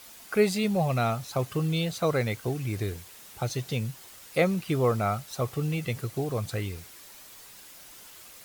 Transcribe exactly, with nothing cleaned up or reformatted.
Crazy महना सावथुननि सावरायनायखौ लिरो, फारसेथिं एम. घिबरना सावथुननि देंखोखौ रनसायो।